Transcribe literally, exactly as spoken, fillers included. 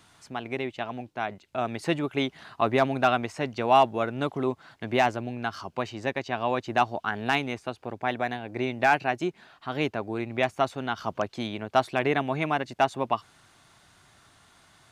ملګری چې هغه موږ ته میسج وکړي او بیا موږ دغه میسج جواب ورنه کړو نو بیا زموږ نه خفه شي ځکه چې هغه وایي چې دا خو آنلاین دی ستاسو پروفایل باندې هغه ګرین ډاټ راځي هغې ته ګوري نو بیا ستاسو نه خفه کېږي نو تاسو له ډېره مهمه ده چې تاسو به